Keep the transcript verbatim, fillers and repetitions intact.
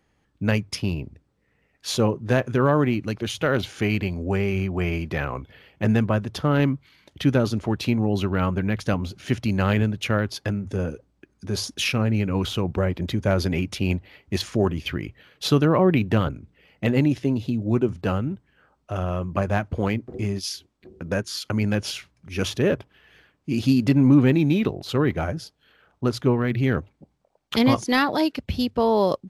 nineteen. So that they're already like their star is fading way, way down. And then by the time two thousand fourteen rolls around, their next album's fifty-nine in the charts, and the this Shiny and Oh So Bright in two thousand eighteen is forty-three. So they're already done. And anything he would have done um, by that point is that's I mean that's just it. He, he didn't move any needle. Sorry, guys. Let's go right here. And uh, it's not like people